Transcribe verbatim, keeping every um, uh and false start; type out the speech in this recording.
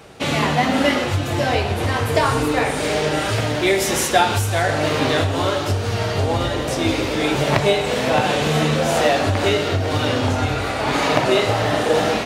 Yeah, then we're going to keep going. It's not stop, start. Here's the stop, start if you don't want. One, two, three, hit, five, six, seven, hit, one, two, three, hit.